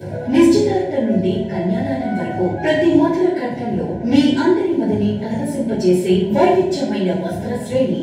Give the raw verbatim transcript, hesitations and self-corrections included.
నిశ్చితార్థం నుండి కన్యాదానం వరకు ప్రతి మధుర ఘట్టంలో మీ అందరి మదిని కలసింపజేసే వైవిధ్యమైన వస్త్ర శ్రేణి